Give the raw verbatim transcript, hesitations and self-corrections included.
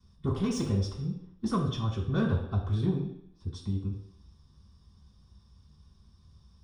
Your case against him is on the charge of murder, I presume, said Stephen.